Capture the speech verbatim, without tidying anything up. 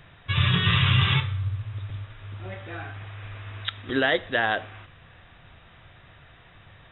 I like that. You like that?